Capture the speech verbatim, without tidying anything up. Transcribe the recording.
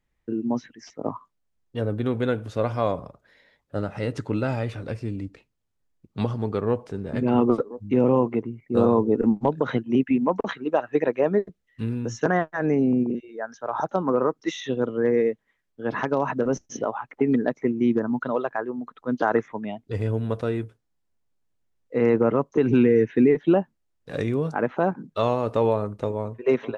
المصري الصراحة. يعني بيني وبينك بصراحة، أنا حياتي كلها عايش على الأكل الليبي. مهما جربت إن آكل يا ب... مثلا. يا راجل يا آه. راجل، المطبخ الليبي المطبخ الليبي على فكرة جامد. أمم. بس أنا يعني يعني صراحة ما جربتش غير غير حاجة واحدة بس أو حاجتين من الأكل الليبي. أنا ممكن أقول لك عليهم، ممكن تكون أنت عارفهم يعني. إيه هم طيب؟ إيه، جربت الفليفلة؟ أيوه. عارفها؟ آه طبعا طبعا. فليفلة.